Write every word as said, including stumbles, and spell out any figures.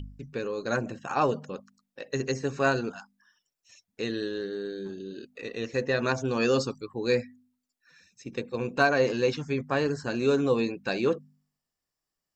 Sí, pero Grand Theft Auto. E- e- ese fue al- el, el G T A más novedoso que jugué. Si te contara, el Age of Empires salió en noventa y ocho.